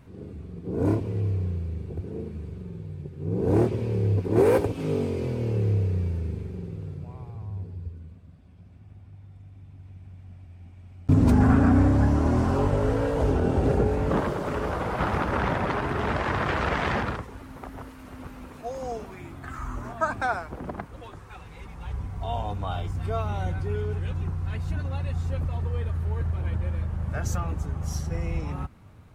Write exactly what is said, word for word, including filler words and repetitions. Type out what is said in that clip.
Oh my god, dude. Really? I should have let it shift all the way to fourth, but I didn't. That sounds insane.